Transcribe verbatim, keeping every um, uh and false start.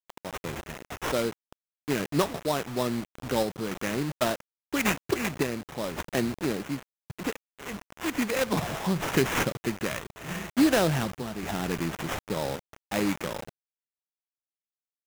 So, you know, not quite one goal per game, but pretty pretty damn close. And, you know, if, you, if, if you've ever watched a soccer game, you know how bloody hard it is to score a goal.